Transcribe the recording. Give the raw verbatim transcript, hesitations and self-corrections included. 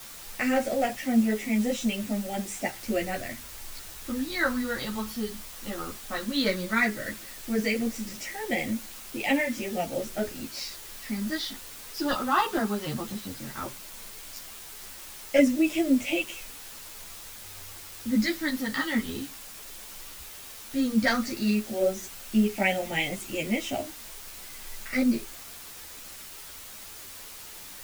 as electrons are transitioning from one step to another. From here, we were able to, or by we, I mean Rydberg, was able to determine the energy levels of each transition. So what Rydberg was able to figure out is we can take the difference in energy, being delta E equals E final minus E initial, and